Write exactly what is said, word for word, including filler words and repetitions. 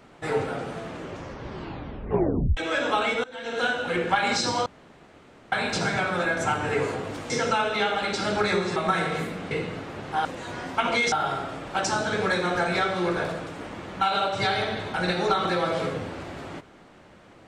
പരീക്ഷ കടന്നു വരാൻ സാധ്യതയുണ്ട്. കർത്താവിന്റെ ആ പരീക്ഷണം കൂടെ നന്നായിരിക്കും. നമുക്ക് ഈ പശ്ചാത്തലം കൂടെ നമുക്ക് അറിയാവുന്നതുകൊണ്ട് നാലാം അധ്യായം അതിന്റെ മൂന്നാമത്തെ വാക്യം